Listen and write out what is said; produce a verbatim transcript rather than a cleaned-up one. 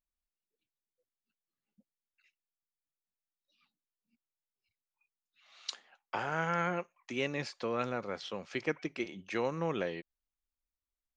Ah, tienes toda la razón. Fíjate que yo no la he